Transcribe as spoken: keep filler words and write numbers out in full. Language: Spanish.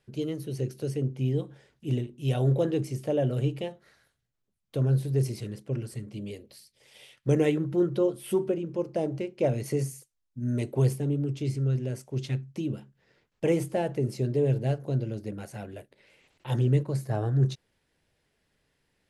tienen su sexto sentido y, le- y aun cuando exista la lógica, toman sus decisiones por los sentimientos. Bueno, hay un punto súper importante que a veces me cuesta a mí muchísimo, es la escucha activa. Presta atención de verdad cuando los demás hablan. A mí me costaba mucho.